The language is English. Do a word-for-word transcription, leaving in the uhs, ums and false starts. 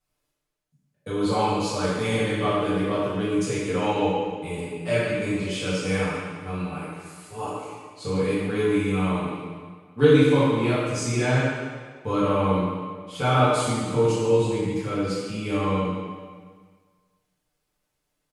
It was almost like, "Damn, they about to they about to really take it all," and everything just shuts down, and I'm like, "Fuck." So it really, um, really fucked me up to see that, but, um, shout out to Coach Mosley because he, um